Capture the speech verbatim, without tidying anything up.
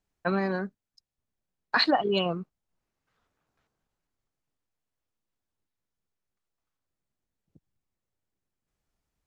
أمانة. أحلى أيام.